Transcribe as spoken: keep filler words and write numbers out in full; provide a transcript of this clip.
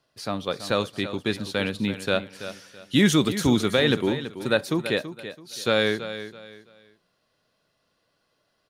It sounds like salespeople, business owners need to use all the tools available to their toolkit. So